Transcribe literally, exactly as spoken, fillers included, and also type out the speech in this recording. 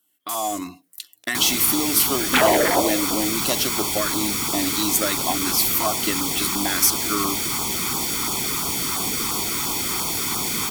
Um, and she feels for, you know, when, when we catch up with Barton and he's like on this fucking just massacre